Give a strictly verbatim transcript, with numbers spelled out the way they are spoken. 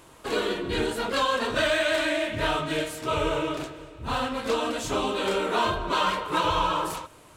Good news, I'm gonna lay down this world. I'm gonna shoulder up my cross.